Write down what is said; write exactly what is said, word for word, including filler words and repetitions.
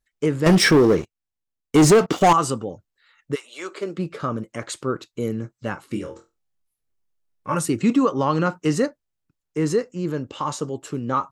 eventually, is it plausible that you can become an expert in that field? Honestly, if you do it long enough, is it, is it even possible to not